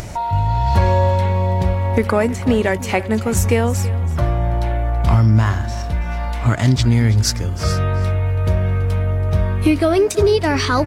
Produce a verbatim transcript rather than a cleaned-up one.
You're going to need our technical skills, our math, our engineering skills. You're going to need our help